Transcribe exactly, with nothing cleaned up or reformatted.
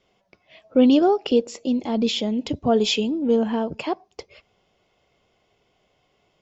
Renewal kits in addition to polishing will have capped